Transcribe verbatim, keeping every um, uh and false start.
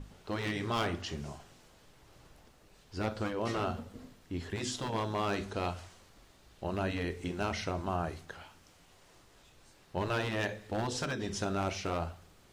to je i majčino. Zato je ona i Hristova majka, ona je i naša majka. Ona je posrednica naša